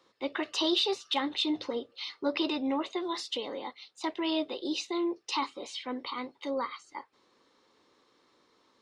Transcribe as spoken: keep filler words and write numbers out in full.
The Cretaceous Junction Plate, located north of Australia, separated the eastern Tethys from Panthalassa.